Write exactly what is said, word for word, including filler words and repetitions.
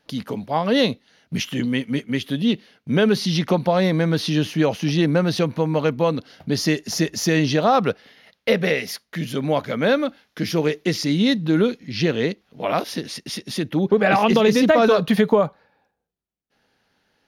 qui ne comprend rien. Mais je, te, mais, mais, mais je te dis, même si j'y comprends rien, même si je suis hors sujet, même si on peut me répondre, mais c'est, c'est, c'est ingérable, eh bien, excuse-moi quand même que j'aurais essayé de le gérer. Voilà, c'est, c'est, c'est tout. Oui, mais alors, rentre dans les détails, toi, tu fais quoi ?